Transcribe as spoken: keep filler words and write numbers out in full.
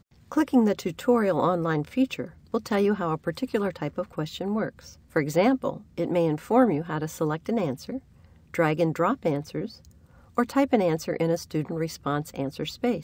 Clicking the Tutorial Online feature will tell you how a particular type of question works. For example, it may inform you how to select an answer, drag and drop answers, or type an answer in a student response answer space.